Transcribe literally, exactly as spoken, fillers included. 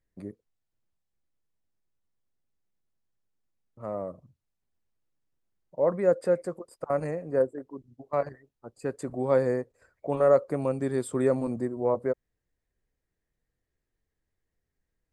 गे- हाँ। और भी अच्छे अच्छे कुछ स्थान है, जैसे कुछ गुहा है, अच्छे अच्छे गुहा है। कोणार्क के मंदिर है, सूर्य मंदिर, वहाँ पे